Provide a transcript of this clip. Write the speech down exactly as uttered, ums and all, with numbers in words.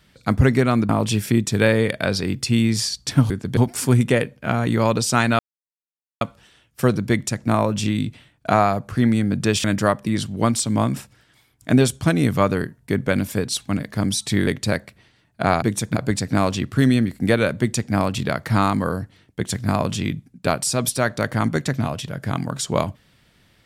I'm putting it on the Biology feed today as a tease to hopefully get uh, you all to sign up for the Big Technology uh, Premium Edition and drop these once a month. And there's plenty of other good benefits when it comes to Big Tech, uh, Big, Tech Big Technology Premium. You can get it at big technology dot com or big technology dot substack dot com. big technology dot com works well.